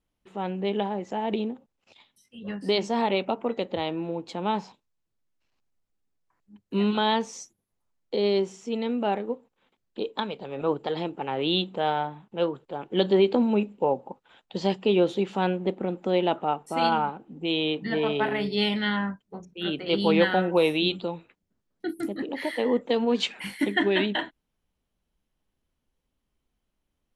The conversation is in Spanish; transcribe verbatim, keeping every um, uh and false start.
fan de las, esas harinas, Sí, yo de sí. esas arepas porque traen mucha masa. Entiendo. Más, eh, sin embargo, que a mí también me gustan las empanaditas, me gustan los deditos muy poco. Tú sabes que yo soy fan de pronto de la Sí, papa, de, la papa de, rellena con sí, de pollo con proteína, sí. huevito. Que a ti no es que te guste mucho el huevito.